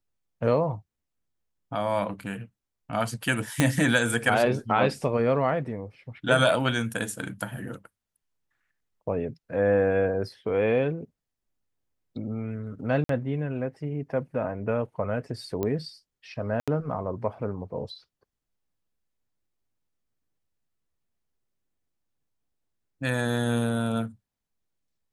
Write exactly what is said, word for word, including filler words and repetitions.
اه. اه اوكي. عشان كده يعني لا الذاكرة عايز شغالة عايز برضه. تغيره عادي، مش لا مشكلة. لا، أول أنت اسأل أنت حاجة بقى. طيب، آه السؤال. مم، ما المدينة التي تبدأ عندها قناة السويس شمالا على البحر المتوسط؟ آه